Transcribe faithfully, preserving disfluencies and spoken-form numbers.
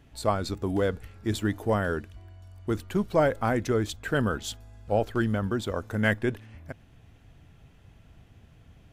size of the web is required. With two-ply I-joist trimmers, all three members are connected